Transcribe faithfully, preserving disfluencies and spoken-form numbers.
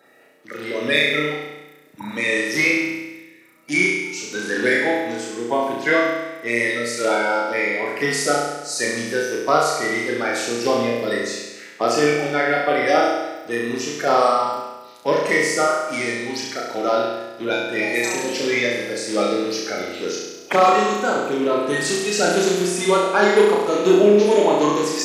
Río Negro, Medellín y desde luego nuestro grupo anfitrión, eh, nuestra eh, orquesta Semillas de Paz, que dirige el maestro Johnny Valencia. Va a ser una gran variedad de música orquesta y de música coral durante estos ocho días del Festival de Música Religiosa. Cabe notar que durante esos diez años el festival ha ido captando un número mayor de